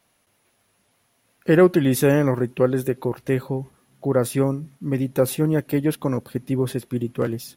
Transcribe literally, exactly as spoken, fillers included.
Era utilizada en los rituales de cortejo, curación, meditación y aquellos con objetivos espirituales.